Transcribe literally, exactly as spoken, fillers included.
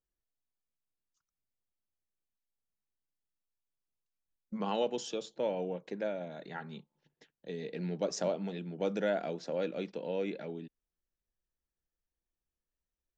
ما هو بص يا اسطى، هو كده يعني. آه، المب... سواء م- المبادرة او سواء الاي تو اي او